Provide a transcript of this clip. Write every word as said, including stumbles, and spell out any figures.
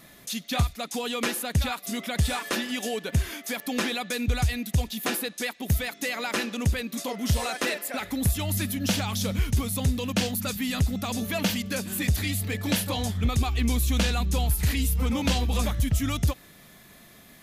Qui capte l'aquarium et sa carte, mieux que la carte qui érode. Faire tomber la benne de la haine tout en kiffant cette perte. Pour faire taire la reine de nos peines tout en bougeant la tête. La conscience est une charge pesante dans nos penses. La vie un compte à rebours vers le vide. C'est triste mais constant. Le magma émotionnel intense crispe nos membres. Pas que tu tues le temps.